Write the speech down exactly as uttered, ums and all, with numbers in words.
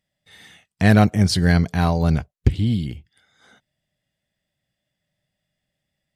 And on Instagram, Alan P.